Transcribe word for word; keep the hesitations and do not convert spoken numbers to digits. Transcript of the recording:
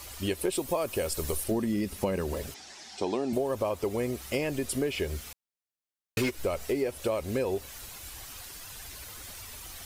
the official podcast of the forty-eighth Fighter Wing. To learn more about the wing and its mission, eighth dot A F dot mil